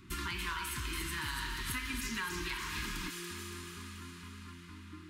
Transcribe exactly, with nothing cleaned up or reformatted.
Playhouse is uh, second to none yet.